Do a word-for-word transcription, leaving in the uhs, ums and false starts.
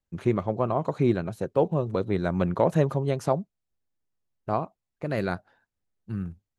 khi mà không có nó có khi là nó sẽ tốt hơn, bởi vì là mình có thêm không gian sống. Đó, cái này là ừ,